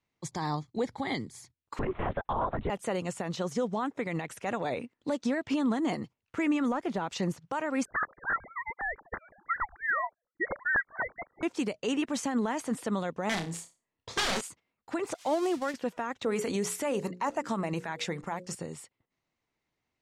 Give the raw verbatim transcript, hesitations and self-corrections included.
style with Quince. Quince has all the jet-setting essentials you'll want for your next getaway, like European linen, premium luggage options, buttery fifty to eighty percent less than similar brands. Plus, Quince only works with factories that use safe and ethical manufacturing practices.